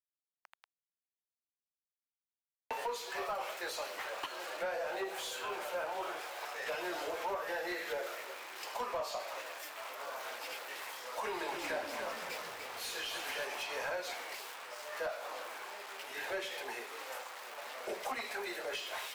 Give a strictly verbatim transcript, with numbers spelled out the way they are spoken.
خصوص القطاع الاقتصادي يعني نفسروا نفهموا يعني الموضوع يعني بكل بساطه. كل من كان سجل يعني جهاز تاع باش تمهيد وكل تمهيد باش